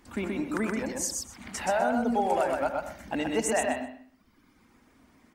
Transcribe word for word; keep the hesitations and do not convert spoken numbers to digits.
ingredients, turn the ball over, and in this end,